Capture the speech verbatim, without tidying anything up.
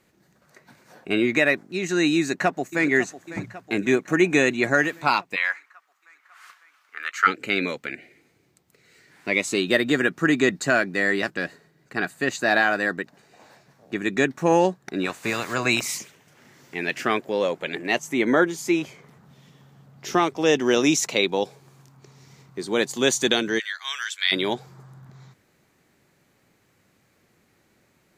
And you got to usually use a couple fingers and do it pretty good. You heard it pop there. And the trunk came open. Like I say, you got to give it a pretty good tug there. You have to kind of fish that out of there, but give it a good pull and you'll feel it release and the trunk will open. And that's the emergency trunk lid release cable, is what it's listed under in your owner's manual.